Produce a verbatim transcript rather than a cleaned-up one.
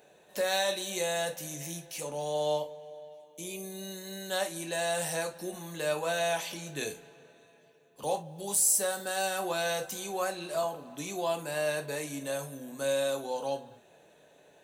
التاليات ذكرا إن إلهكم لواحد رب السماوات والأرض وما بينهما ورب